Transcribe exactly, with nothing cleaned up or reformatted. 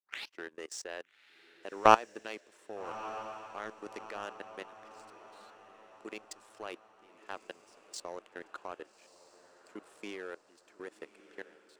Richard, they said, had arrived the night before, armed with a gun and many pistols, putting to flight the inhabitants of the solitary cottage, through fear of his terrific appearance.